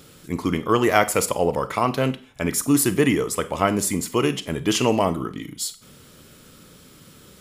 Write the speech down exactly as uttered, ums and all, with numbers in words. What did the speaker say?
including early access to all of our content and exclusive videos like behind-the-scenes footage and additional manga reviews.